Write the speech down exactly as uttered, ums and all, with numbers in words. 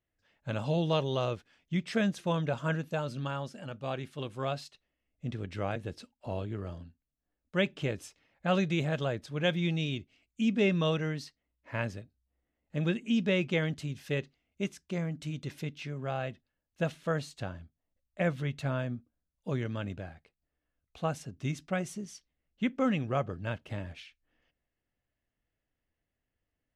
and a whole lot of love, you transformed one hundred thousand miles and a body full of rust into a drive that's all your own. Brake kits, L E D headlights, whatever you need, eBay Motors has it. And with eBay Guaranteed Fit, it's guaranteed to fit your ride the first time, every time, or your money back. Plus, at these prices, you're burning rubber, not cash.